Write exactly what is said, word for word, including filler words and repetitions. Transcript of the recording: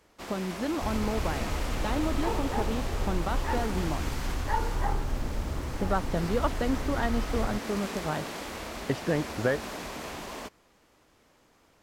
Von Simon Mobile, dein Mobilfunktarif von Waschbär Simon. Sebastian, wie oft denkst du eigentlich so an chemische Reich? Ich denke selten.